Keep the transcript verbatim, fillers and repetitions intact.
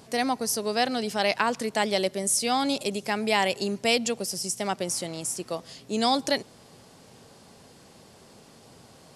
Chiederemo a questo governo di fare altri tagli alle pensioni e di cambiare in peggio questo sistema pensionistico. Inoltre